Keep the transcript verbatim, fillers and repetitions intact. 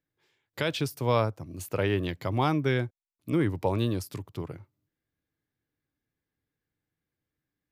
качество, там, настроение команды, ну и выполнение структуры.